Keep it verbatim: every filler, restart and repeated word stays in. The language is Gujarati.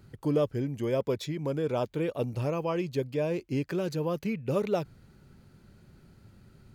ડ્રેકુલા ફિલ્મ જોયા પછી મને રાત્રે અંધારાવાળી જગ્યાએ એકલા જવાથી ડર લાગે છે.